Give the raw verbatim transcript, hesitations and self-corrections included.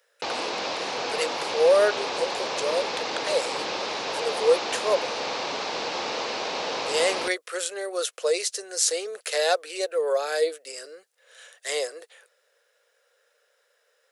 but implored Uncle John to pay and avoid trouble. The angry prisoner was placed in the same cab he had arrived in, and,